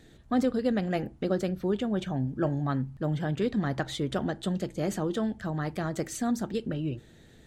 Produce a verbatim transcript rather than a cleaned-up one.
按照佢嘅命令，美國政府將會從農民、農場主同埋特殊作物種植者手中購買價值三十億美元